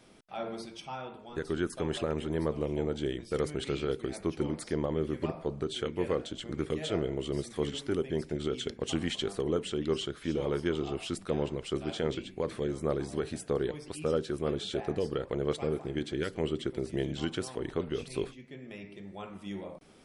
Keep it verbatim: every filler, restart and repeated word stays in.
Jako dziecko myślałem, że nie ma dla mnie nadziei. Teraz myślę, że jako istoty ludzkie mamy wybór poddać się albo walczyć. Gdy walczymy, możemy stworzyć tyle pięknych rzeczy. Oczywiście są lepsze i gorsze chwile, ale wierzę, że wszystko można przezwyciężyć. Łatwo jest znaleźć złe historie. Postarajcie znaleźć się te dobre, ponieważ nawet nie wiecie, jak możecie tym zmienić życie swoich odbiorców.